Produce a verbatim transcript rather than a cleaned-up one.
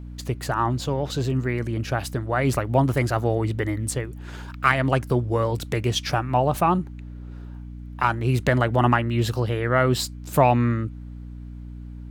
sound sources in really interesting ways. Like, one of the things I've always been into, I am like the world's biggest Tremolo fan, and he's been like one of my musical heroes from